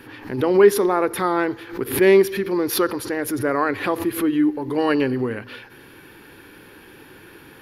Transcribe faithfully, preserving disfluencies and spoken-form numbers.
And don't waste a lot of time with things, people, and circumstances that aren't healthy for you or going anywhere.